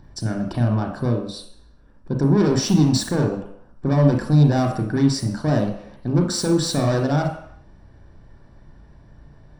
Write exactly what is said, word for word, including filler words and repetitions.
and on account of my clothes. But the widow, she didn't scold, but only cleaned off the grease and clay, and looked so sorry that I